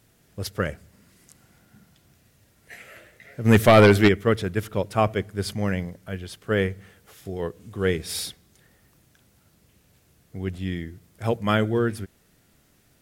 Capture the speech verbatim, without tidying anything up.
Let's pray. Heavenly Father, as we approach a difficult topic this morning, I just pray for grace. Would you help my words?